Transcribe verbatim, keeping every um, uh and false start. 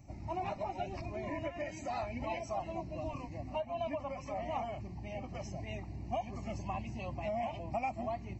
انا ما اتواصل انت بيسا انت بيسا انا ما اتواصل انت بيسا ها انت بيسا مع مين سيبقى هلا